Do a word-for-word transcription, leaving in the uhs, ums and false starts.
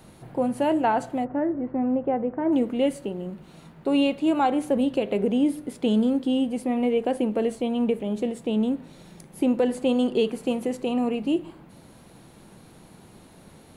कौन सा last method जिसमें हमने क्या देखा, न्यूक्लियर स्टेनिंग। तो ये थी हमारी सभी कैटेगरीज स्टेनिंग की, जिसमें हमने देखा simple staining, differential staining. Simple staining एक स्टेन से स्टेन हो रही थी,